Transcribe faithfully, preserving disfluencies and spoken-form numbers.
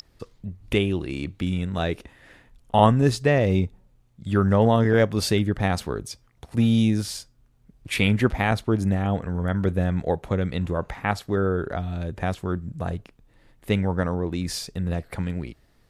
daily being like, on this day, you're no longer able to save your passwords. Please change your passwords now and remember them, or put them into our password, uh, password like thing we're going to release in the next coming week.